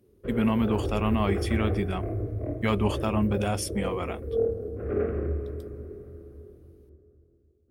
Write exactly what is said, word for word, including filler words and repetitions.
به نام دختران آیتی را دیدم یا دختران به دست می آورند.